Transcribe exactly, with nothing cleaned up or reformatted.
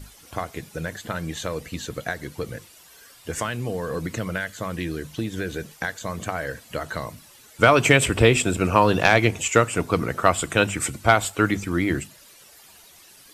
pocket the next time you sell a piece of ag equipment. To find more or become an Axon dealer, please visit axon tire dot com. Valley Transportation has been hauling ag and construction equipment across the country for the past thirty-three years.